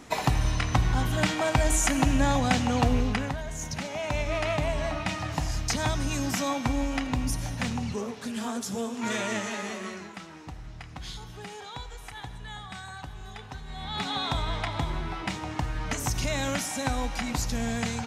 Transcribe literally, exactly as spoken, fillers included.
I've learned my lesson, now I know where I stand. Time heals all wounds and broken hearts will mend. I've read all the signs, now I've moved along. This carousel keeps turning.